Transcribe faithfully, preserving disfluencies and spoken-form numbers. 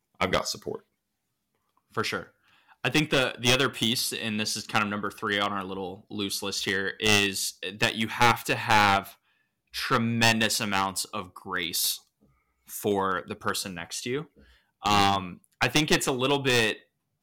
I've got support. For sure. I think the, the other piece, and this is kind of number three on our little loose list here, is that you have to have tremendous amounts of grace for the person next to you. Um, I think it's a little bit